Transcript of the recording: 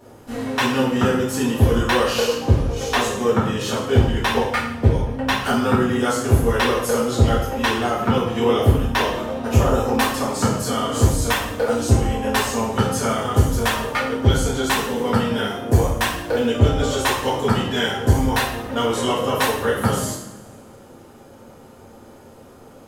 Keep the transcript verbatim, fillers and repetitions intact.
You know me everything for the rush. Just got the champagne with the cup. I'm not really asking for a lot, I'm just glad to be alive, not be all out for the talk. I try to hold my tongue sometimes, I'm just waiting in the song good times. The blessing just took over me now, and the goodness just to buckle me down. Come on, now it's laughter for breakfast.